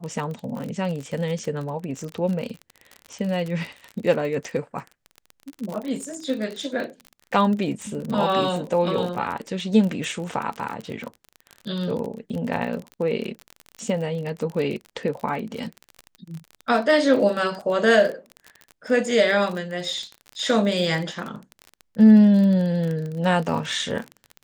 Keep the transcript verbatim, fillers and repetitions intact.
不相同了。你像以前的人写的毛笔字多美，现在就越来越退化。毛笔字这个这个钢笔字、毛笔字都有吧，哦、就是硬笔书法吧，这种，嗯，就应该会现在应该都会退化一点。哦，但是我们活的科技也让我们的寿命延长。嗯，那倒是。